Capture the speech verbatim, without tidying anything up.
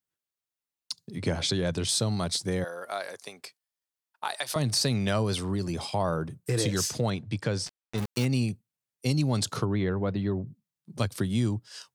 Gosh, yeah, there's so much there. I, I think I, I find saying no is really hard it to is. your point, because in any anyone's career, whether you're like for you,